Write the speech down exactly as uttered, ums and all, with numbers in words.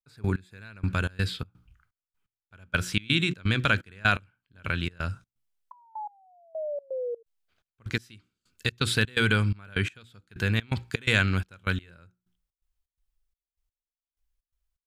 evolucionaron para eso. Para percibir y también para crear la realidad. Porque sí, estos cerebros maravillosos que tenemos crean nuestra realidad.